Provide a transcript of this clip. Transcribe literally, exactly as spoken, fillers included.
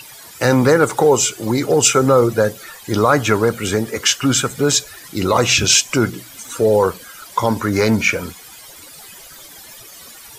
And then, of course, we also know that Elijah represents exclusiveness. Elisha stood for comprehension.